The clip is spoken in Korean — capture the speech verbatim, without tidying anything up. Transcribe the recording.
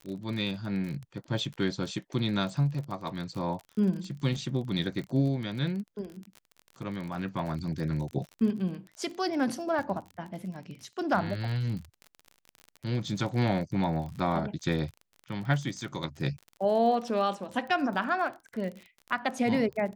오븐에 한 백팔십 도에서 십 분이나 상태 봐가면서 음. 십 분, 십오 분 이렇게 구우면은 음. 그러면 마늘빵 완성되는 거고. 음, 음. 십 분이면 충분할 것 같다, 내 생각에. 십 분도 안 될 것 같아. 음, 오, 진짜 고마워, 고마워. 나 어, 이제 좀 할 수 있을 것 같아. 어, 좋아, 좋아. 잠깐만, 나 하나, 그, 아까 재료 어, 얘기할